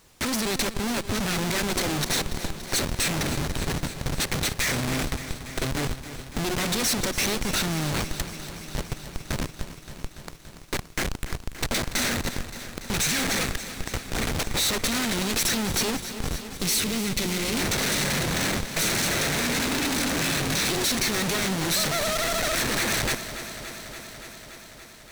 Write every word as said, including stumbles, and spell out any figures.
positively pembanggaan Di sont appuyés contre un mur. Chacun a une extrémité et soulève un cannelé et quitte un gars en mousse.